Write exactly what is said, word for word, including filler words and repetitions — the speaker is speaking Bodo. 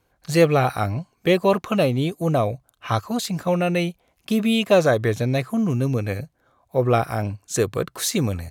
जेब्ला आं बेगर फोनायनि उनाव हाखौ सिंखावनानै गिबि गाजा बेरजेननायखौ नुनो मोनो, अब्ला आं जोबोद खुसि मोनो।